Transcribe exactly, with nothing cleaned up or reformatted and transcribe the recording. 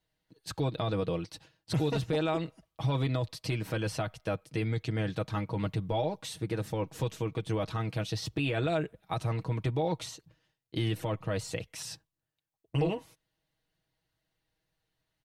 Skåd- ja, det var dåligt. Skådespelaren har vid något tillfälle sagt att det är mycket möjligt att han kommer tillbaks, vilket har folk, fått folk att tro att han kanske spelar, att han kommer tillbaks i Far Cry sex. Mm. Och